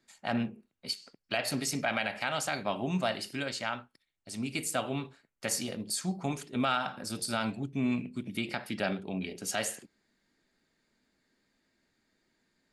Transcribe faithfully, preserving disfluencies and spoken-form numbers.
Ähm, ich bleibe so ein bisschen bei meiner Kernaussage. Warum? Weil ich will euch ja, also mir geht es darum, dass ihr in Zukunft immer sozusagen einen guten, guten Weg habt, wie ihr damit umgeht. Das heißt,